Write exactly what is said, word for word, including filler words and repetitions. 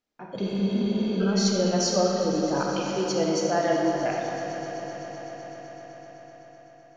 Approfondì per conoscere la sua autorità e fece arrestare al Duterte.